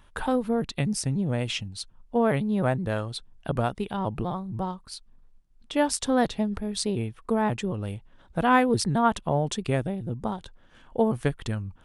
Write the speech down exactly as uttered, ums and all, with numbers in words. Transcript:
covert insinuations or innuendos about the oblong box, just to let him perceive gradually that I was not altogether the butt or victim